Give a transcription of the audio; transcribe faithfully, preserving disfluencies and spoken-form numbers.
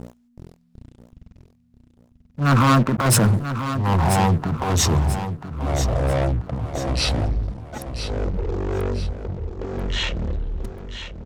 Ajá, ¿qué pasa? Ajá, ¿qué pasa? Ajá, ¿qué pasa?